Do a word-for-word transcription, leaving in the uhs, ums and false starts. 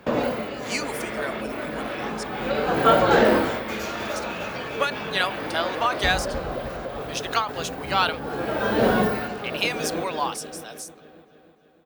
You figure out whether we want to ask. But, you know, title of the podcast. Mission accomplished. We got him. And him is more losses. That's